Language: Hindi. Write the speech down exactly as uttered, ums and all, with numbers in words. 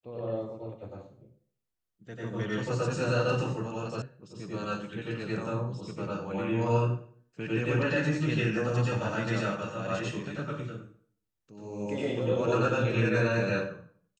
तो आप कौन सा पसंद है? देखो मेरे को सबसे ज्यादा तो फुटबॉल पसंद है, उसके बाद क्रिकेट खेलता हूँ, उसके बाद वॉलीबॉल, फिर टेबल टेनिस भी खेल लेता हूँ जब बाहर नहीं जा पाता, बारिश होती है ना कभी कभी, तो ओके, वो फुटबॉल अगर खेलने लायक है